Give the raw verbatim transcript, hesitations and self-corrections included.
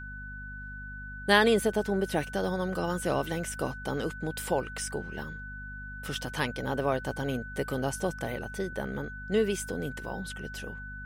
När han insett att hon betraktade honom gav han sig av längs gatan upp mot folkskolan. Första tanken hade varit att han inte kunde ha stått där hela tiden, men nu visste hon inte vad hon skulle tro.